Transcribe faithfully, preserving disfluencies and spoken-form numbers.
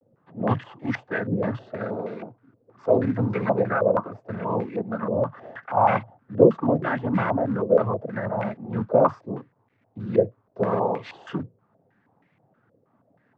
celý ten tým odehrával Arsenalu jedna nula a dost možná, že máme nového trenéra Newcastle. Je to super.